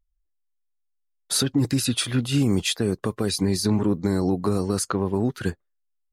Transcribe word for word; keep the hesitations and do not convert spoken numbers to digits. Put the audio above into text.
Сотни тысяч людей мечтают попасть на изумрудные луга ласкового утра